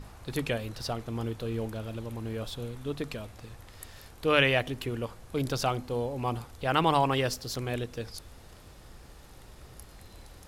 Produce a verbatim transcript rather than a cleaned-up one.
Det tycker jag är intressant när man är ute och joggar eller vad man nu gör. Så då tycker jag att det, då är det jäkligt kul och, och intressant. Och, och man, gärna man har några gäster som är lite